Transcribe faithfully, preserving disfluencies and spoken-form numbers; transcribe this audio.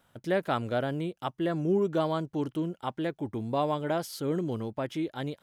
गांवांतल्या कामगारांनी आपल्या मूळ गांवांत परतून आपल्या कुटुंबा वांगडा सण मनोवपाची आनी